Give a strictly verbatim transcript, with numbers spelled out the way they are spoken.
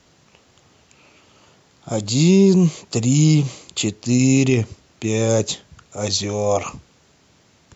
один три четыре пять озер